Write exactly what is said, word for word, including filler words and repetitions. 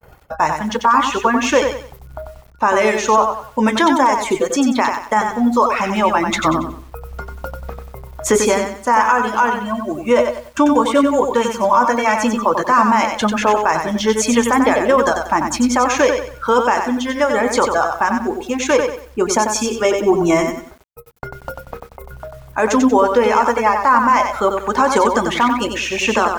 百分之八十关税。法雷尔说，我们正在取得进展，但工作还没有完成。此前，在二零二零年五月，中国宣布对从澳大利亚进口的大麦征收百分之七十三点六的反倾销税和百分之六点九的反补贴税，有效期为五年。而中国对澳大利亚大麦和葡萄酒等商品实施的